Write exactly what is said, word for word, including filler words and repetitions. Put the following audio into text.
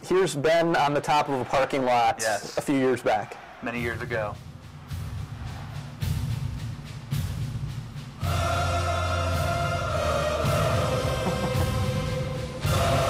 here's Ben on the top of a parking lot yes. a few years back. Many years ago.